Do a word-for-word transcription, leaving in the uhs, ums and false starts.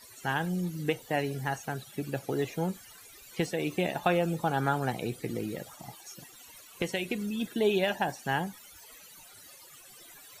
مثلا بهترین هستن تو فیلد خودشون کسایی که هایر میکنن معمولا ای پلیر هستن. کسایی که بی پلیر هستن